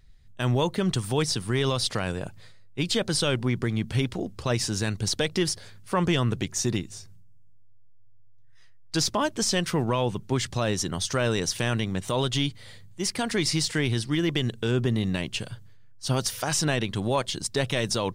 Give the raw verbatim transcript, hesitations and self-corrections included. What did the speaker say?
And welcome to Voice of Real Australia. Each episode we bring you people, places and perspectives from beyond the big cities. Despite the central role that bush plays in Australia's founding mythology, this country's history has really been urban in nature. So it's fascinating to watch as decades-old